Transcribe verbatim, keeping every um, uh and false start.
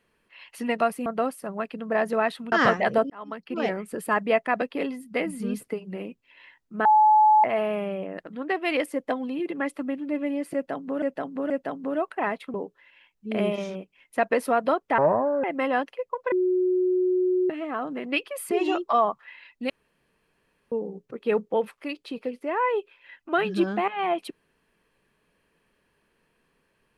Esse negócio em adoção aqui no Brasil, eu acho muito pra Ah, poder adotar uma isso é. criança, sabe? E acaba que eles Uhum. desistem, né? Mas é, não deveria ser tão livre, mas também não deveria ser tão, buro, tão, buro, tão burocrático. Isso. É, se a pessoa adotar, é melhor do que comprar real, né? Nem que seja, Sim. ó, nem, porque o povo critica, diz, ai, mãe de Aham. pet,